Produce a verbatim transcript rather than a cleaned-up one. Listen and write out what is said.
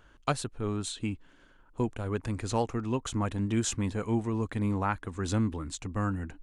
I suppose he hoped I would think his altered looks might induce me to overlook any lack of resemblance to Bernard.